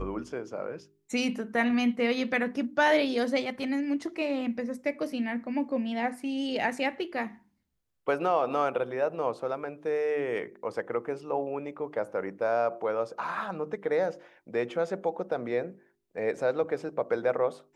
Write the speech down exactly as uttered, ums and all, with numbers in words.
dulce, ¿sabes? Sí, totalmente. Oye, pero qué padre. Y, o sea, ya tienes mucho que empezaste a cocinar como comida así asiática. Pues no, no, en realidad no, solamente, o sea, creo que es lo único que hasta ahorita puedo hacer. Ah, no te creas. De hecho, hace poco también, eh, ¿sabes lo que es el papel de arroz?